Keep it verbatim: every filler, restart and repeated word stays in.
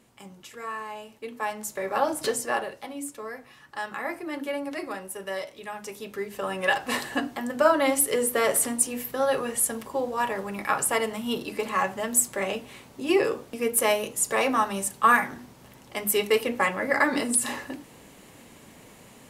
and dry. You can find spray bottles just about at any store. Um, I recommend getting a big one so that you don't have to keep refilling it up. And the bonus is that since you fill it with some cool water when you're outside in the heat, you could have them spray you. You could say, spray mommy's arm, and see if they can find where your arm is.